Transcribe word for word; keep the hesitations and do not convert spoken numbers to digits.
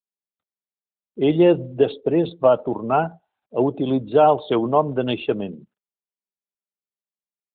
Ella després va tornar a utilitzar el seu nom de naixement.